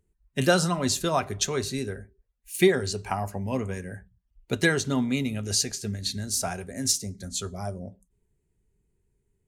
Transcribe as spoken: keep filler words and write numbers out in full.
It doesn't always feel like a choice either. Fear is a powerful motivator, but there is no meaning of the sixth dimension inside of instinct and survival.